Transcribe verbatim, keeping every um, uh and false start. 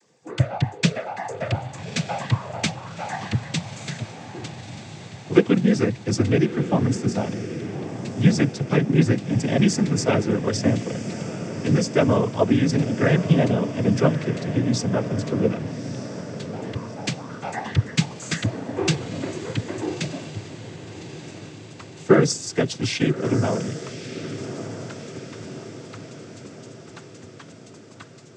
Liquid Music is a MIDI performance designer. Use it to pipe music into any synthesizer or sampler. In this demo, I'll be using a grand piano and a drum kit to give you some reference to rhythm. First, sketch the shape of the melody.